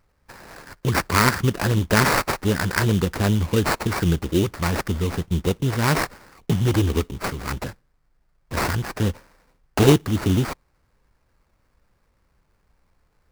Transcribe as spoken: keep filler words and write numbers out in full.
und sprach mit einem Gast, der an einem der kleinen Holztische mit rot-weiß gewürfelten Decken saß und mir den Rücken zuwandte. Das sanfte, gelbliche Licht